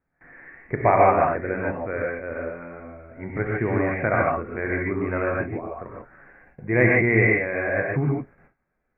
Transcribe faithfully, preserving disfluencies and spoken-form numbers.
che parla anche delle nostre eh, impressioni e speranze per il duemilaventiquattro. Direi che eh, è tutto.